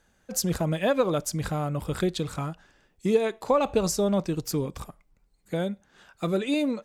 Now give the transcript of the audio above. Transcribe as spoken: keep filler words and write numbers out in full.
צמיחה מעבר לצמיחה הנוכחית שלך, יהיה כל הפרסונות ירצו אותך, כן? אבל אם